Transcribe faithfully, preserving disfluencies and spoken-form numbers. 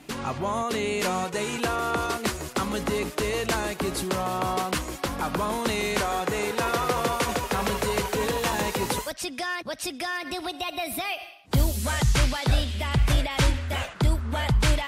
I want it all day long. I'm addicted like it's wrong. I want it all day long. I'm addicted like it's wrong. What you gonna, what you gonna do with that dessert? Do what, do what, dee da, dee da, dee da. Do what, do that.